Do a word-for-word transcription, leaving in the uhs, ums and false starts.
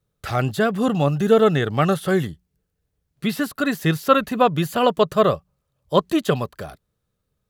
ଥାଞ୍ଜାଭୁର ମନ୍ଦିରର ନିର୍ମାଣ ଶୈଳୀ, ବିଶେଷ କରି ଶୀର୍ଷରେ ଥିବା ବିଶାଳ ପଥର, ଅତି ଚମତ୍କାର।